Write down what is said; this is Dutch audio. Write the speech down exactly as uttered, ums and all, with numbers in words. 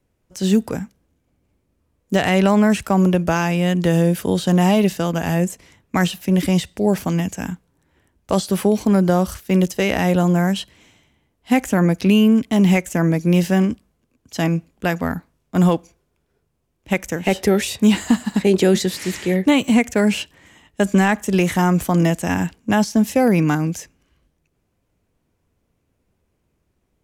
te zoeken. De eilanders kammen de baaien, de heuvels en de heidevelden uit, maar ze vinden geen spoor van Netta. Pas de volgende dag vinden twee eilanders, Hector McLean en Hector McNiven, het zijn blijkbaar een hoop Hectors. Hectors? Ja. Geen Josephs dit keer. Nee, Hectors. Het naakte lichaam van Netta naast een ferry mount.